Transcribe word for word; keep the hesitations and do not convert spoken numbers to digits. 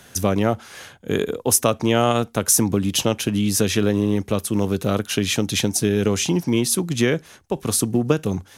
wyzwania. Ostatnia, tak symboliczna, czyli zazielenienie placu Nowy Targ, sześćdziesiąt tysięcy roślin w miejscu, gdzie po prostu był beton.